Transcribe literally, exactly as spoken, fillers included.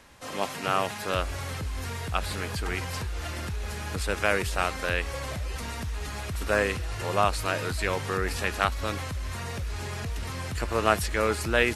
I'm off now to have something to eat. It's a very sad day. Today, or last night, was the Old Brewery Saint Athan. A couple of nights ago it was late,